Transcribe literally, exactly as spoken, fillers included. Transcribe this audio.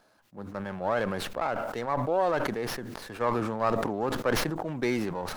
muito na memória, mas tipo, ah, tem uma bola que daí você, você joga de um lado pro outro, parecido com o beisebol,